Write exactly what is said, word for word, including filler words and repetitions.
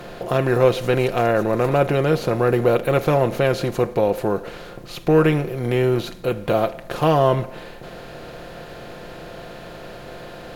I'm your host, Vinny Iron. When I'm not doing this, I'm writing about N F L and fantasy football for sporting news dot com.